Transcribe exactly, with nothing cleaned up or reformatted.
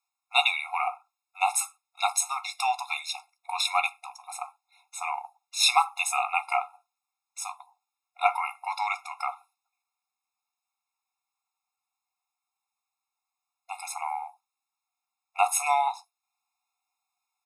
何よりほら、夏、夏の離島とかいいじゃん。五島列島とかさ、その、島ってさ、なんか、そう、あ、ごめん、五島列島か。なんかその、夏の、